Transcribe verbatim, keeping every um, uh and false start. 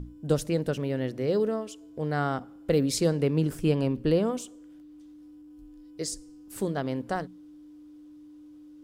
doscientos millones de euros, una previsión de mil cien empleos. Es fundamental.